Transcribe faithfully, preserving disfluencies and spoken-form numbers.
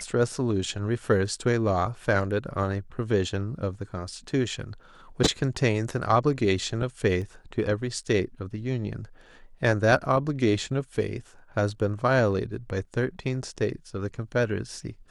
Next resolution refers to a law founded on a provision of the Constitution, which contains an obligation of faith to every state of the Union, and that obligation of faith has been violated by thirteen states of the Confederacy.